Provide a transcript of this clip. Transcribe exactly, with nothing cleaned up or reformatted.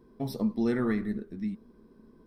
almost obliterated the